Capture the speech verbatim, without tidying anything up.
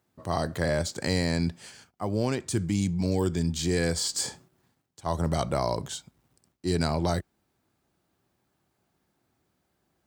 podcast, and I want it to be more than just talking about dogs. You know, like